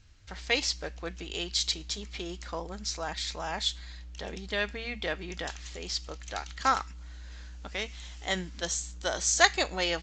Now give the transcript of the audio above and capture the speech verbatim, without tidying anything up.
For Facebook would be H T T P colon slash slash w w w dot facebook dot com. Okay, and the, the second way of